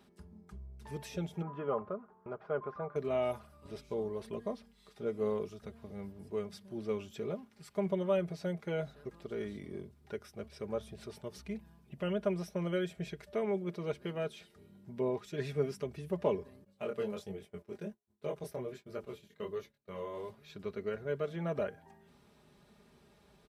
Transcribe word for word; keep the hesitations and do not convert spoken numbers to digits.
W dwa tysiące dziewiątym napisałem piosenkę dla zespołu Los Locos, którego, że tak powiem, byłem współzałożycielem. Skomponowałem piosenkę, do której tekst napisał Marcin Sosnowski. I pamiętam, zastanawialiśmy się, kto mógłby to zaśpiewać, bo chcieliśmy wystąpić w Opolu. Ale ponieważ nie mieliśmy płyty, to postanowiliśmy zaprosić kogoś, kto się do tego jak najbardziej nadaje.